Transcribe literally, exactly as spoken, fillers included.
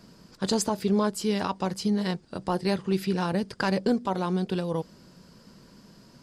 Această afirmație aparține patriarhului Filaret, care în Parlamentul European